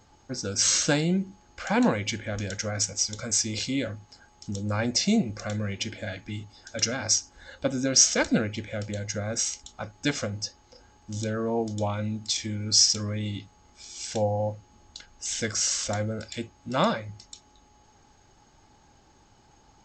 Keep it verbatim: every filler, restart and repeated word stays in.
It's the same primary G P I B address as you can see here, the nineteen primary G P I B address, but their secondary G P I B address are different. zero, one, two, three, four, six, seven, eight, nine.